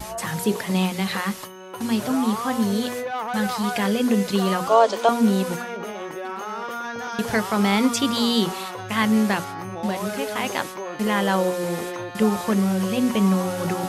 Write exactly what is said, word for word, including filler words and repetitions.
สามสิบคะแนนนะคะทำไมต้องมีข้อนี้บางทีการเล่นดนตรีเราก็จะต้องมีบุคลิก performance ที่ดีการแบบเหมือนคล้ายๆกับเวลาเราดูคนเล่นเปียโนดู